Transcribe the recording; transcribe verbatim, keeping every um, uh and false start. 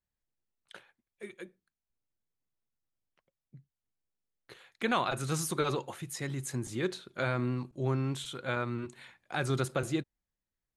Äh, äh, Genau, also das ist sogar so offiziell lizenziert ähm, und ähm, also das basiert